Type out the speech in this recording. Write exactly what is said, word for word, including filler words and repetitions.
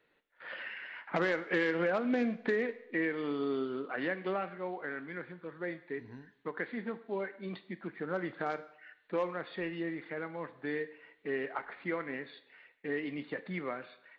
A ver, eh, realmente el, allá en Glasgow, en el mil novecientos veinte, uh-huh. lo que se hizo fue institucionalizar toda una serie, dijéramos, de eh, acciones, eh, iniciativas